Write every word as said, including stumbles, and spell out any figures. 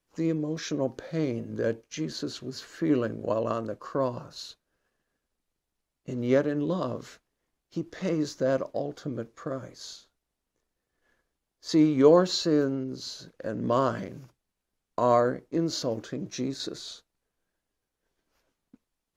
the emotional pain that Jesus was feeling while on the cross. And yet in love, he pays that ultimate price. See, your sins and mine are insulting Jesus.